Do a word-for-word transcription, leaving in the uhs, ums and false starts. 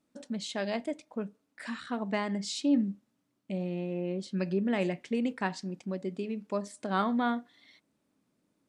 משרתת כל כך הרבה אנשים אה, שמגיעים אליי לקליניקה, שמתמודדים עם פוסט טראומה,